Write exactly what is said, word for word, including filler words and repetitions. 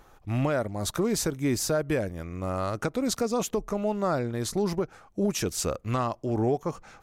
мэр Москвы Сергей Собянин, который сказал, что коммунальные службы учатся на уроках